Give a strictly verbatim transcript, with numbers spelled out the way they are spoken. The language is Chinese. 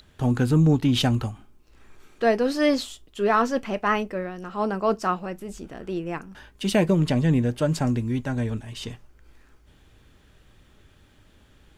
同，可是目的相同。对，都是主要是陪伴一个人，然后能够找回自己的力量。接下来跟我们讲一下你的专长领域大概有哪一些？